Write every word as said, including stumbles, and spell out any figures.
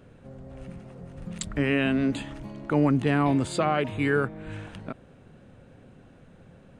And going down the side here,